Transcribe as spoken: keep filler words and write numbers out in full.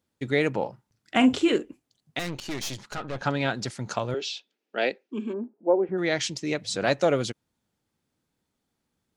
degradable. And cute. And cute. She's they're coming out in different colors, right? Mm-hmm. What was your reaction to the episode? I thought it was a